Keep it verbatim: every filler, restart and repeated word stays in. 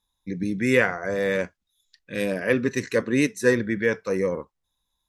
اللي بيبيع آه، آه، علبة الكبريت زي اللي بيبيع الطيارة.